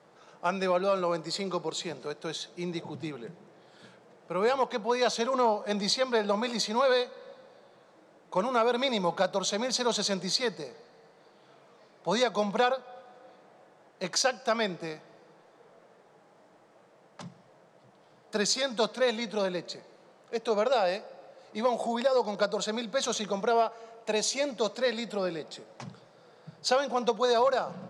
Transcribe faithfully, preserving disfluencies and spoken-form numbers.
Han devaluado el noventa y cinco por ciento, esto es indiscutible. Pero veamos qué podía hacer uno en diciembre del dos mil diecinueve con un haber mínimo, catorce mil sesenta y siete. Podía comprar exactamente trescientos tres litros de leche. Esto es verdad, ¿eh? Iba un jubilado con catorce mil pesos y compraba trescientos tres litros de leche. ¿Saben cuánto puede ahora?